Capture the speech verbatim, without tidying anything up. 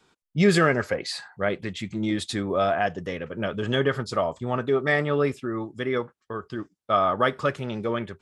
user interface, right, that you can use to uh, add the data. But no, there's no difference at all. If you want to do it manually through video or through uh, right clicking and going to